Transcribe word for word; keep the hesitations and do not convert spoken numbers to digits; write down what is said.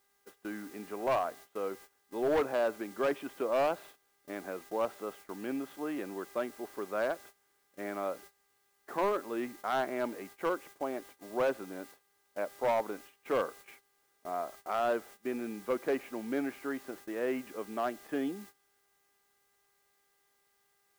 It's due in July. So the Lord has been gracious to us and has blessed us tremendously, and we're thankful for that. And uh, currently, I am a church plant resident at Providence Church. Uh, I've been in vocational ministry since the age of nineteen.